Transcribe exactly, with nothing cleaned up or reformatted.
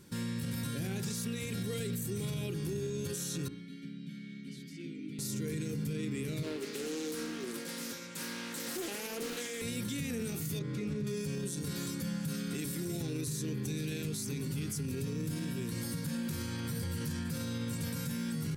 I just need a break from all the bullshit. Just tell me straight up, baby, all the bullshit. I don't let you get and I fucking lose it. If you wanted something else, then get to moving.